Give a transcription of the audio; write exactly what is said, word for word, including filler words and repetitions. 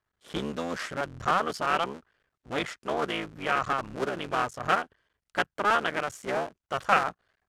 हिन्दूश्रद्धानुसारं वैष्णोदेव्याः मूलनिवासः कत्रानगरस्य तथा